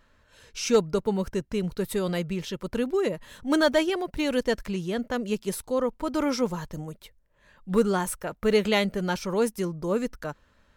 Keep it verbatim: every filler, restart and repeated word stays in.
Щоб допомогти тим, хто цього найбільше потребує, ми надаємо пріоритет клієнтам, які скоро подорожуватимуть. Будь ласка, перегляньте наш розділ «Довідка»